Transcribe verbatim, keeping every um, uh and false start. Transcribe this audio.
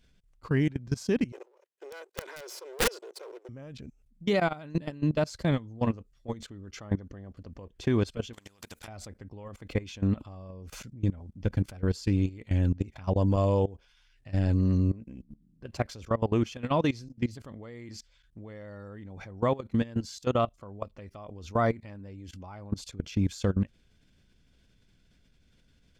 created the city in a way. And that, that has some resonance, I would imagine. Yeah, and, and that's kind of one of the points we were trying to bring up with the book, too, especially when you look at the past, like the glorification of, you know, the Confederacy and the Alamo and the Texas Revolution and all these these different ways where, you know, heroic men stood up for what they thought was right and they used violence to achieve certain